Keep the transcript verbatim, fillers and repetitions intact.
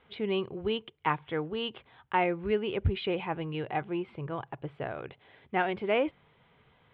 tuning week after week. I really appreciate having you every single episode. Now, in today's